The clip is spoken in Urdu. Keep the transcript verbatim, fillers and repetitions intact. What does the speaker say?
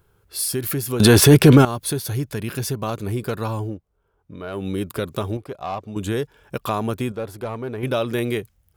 صرف اس وجہ سے کہ میں آپ سے صحیح طریقے سے بات نہیں کر رہا ہوں۔ میں امید کرتا ہوں کہ آپ مجھے اقامتی درس گاہ میں نہیں ڈال دیں گے۔